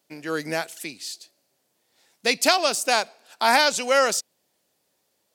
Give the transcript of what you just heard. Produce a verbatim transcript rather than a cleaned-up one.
during that feast. They tell us that Ahasuerus